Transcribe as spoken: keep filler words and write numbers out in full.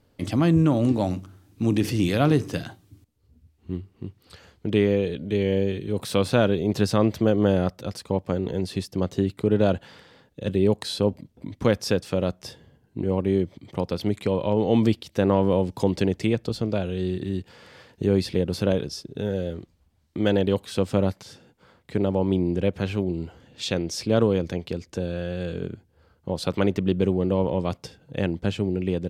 Den kan man ju någon gång modifiera lite. Mm, mm. Det, det är också så här intressant med, med att, att skapa en, en systematik, och det där är det också på ett sätt för att nu har det ju pratats mycket om, om vikten av, av kontinuitet och sånt där i, i, i öjsled och sådär. Eh, men är det också för att kunna vara mindre personkänsliga då helt enkelt. Eh, ja, så att man inte blir beroende av, av att en person leder